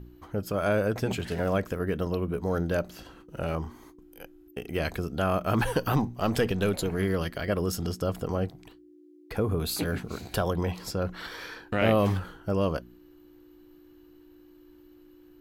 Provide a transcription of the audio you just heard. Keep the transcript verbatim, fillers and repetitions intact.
It's uh, it's interesting. I like that we're getting a little bit more in depth. Um, yeah, because now I'm I'm I'm taking notes over here. Like I got to listen to stuff that my co-hosts are telling me. So, right. um, I love it.